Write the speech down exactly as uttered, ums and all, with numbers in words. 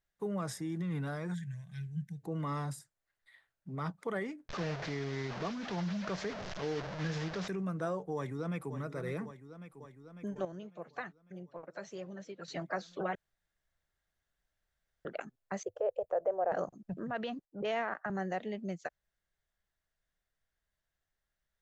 como así ni nada de eso, sino algo un poco más, más por ahí, como que vamos y tomamos un café, o necesito hacer un mandado, o ayúdame con una tarea. No, no importa, no importa si es una situación casual. Así que estás demorado. Más bien, ve a, a mandarle el mensaje.